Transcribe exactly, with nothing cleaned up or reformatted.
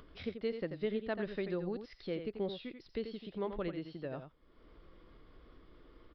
décrypter cette véritable feuille de route qui a été conçue spécifiquement pour les décideurs.